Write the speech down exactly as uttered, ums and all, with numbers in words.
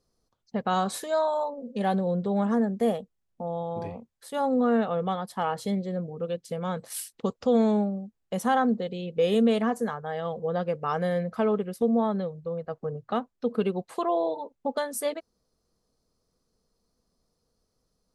제가 수영이라는 운동을 하는데, 어, 네. 수영을 얼마나 잘 아시는지는 모르겠지만, 보통의 사람들이 매일매일 하진 않아요. 워낙에 많은 칼로리를 소모하는 운동이다 보니까. 또 그리고 프로 혹은 세미